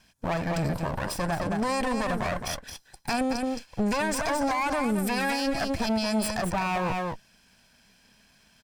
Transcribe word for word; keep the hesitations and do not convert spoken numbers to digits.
right wing forward, so that little bit of arch. And there's a lot of varying opinions about